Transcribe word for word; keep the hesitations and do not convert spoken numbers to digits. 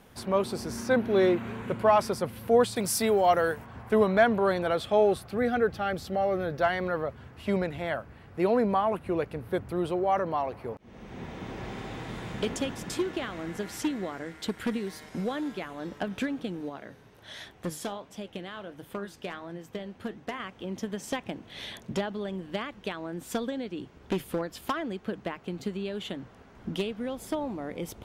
Osmosis is simply the process of forcing seawater through a membrane that has holes three hundred times smaller than the diameter of a human hair. The only molecule it can fit through is a water molecule. It takes two gallons of seawater to produce one gallon of drinking water. The salt taken out of the first gallon is then put back into the second, doubling that gallon's salinity before it's finally put back into the ocean. Gabriel Solmer is